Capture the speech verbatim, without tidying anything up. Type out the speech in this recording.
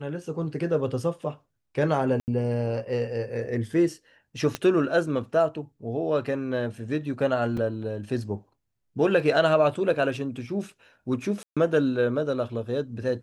انا لسه كنت كده بتصفح، كان على ال- آه، آه، آه، الفيس. شفت له الازمه بتاعته، وهو كان في فيديو كان على ال- الفيسبوك. بقول لك ايه، انا هبعته لك علشان تشوف وتشوف مدى ال- مدى الاخلاقيات بتاعت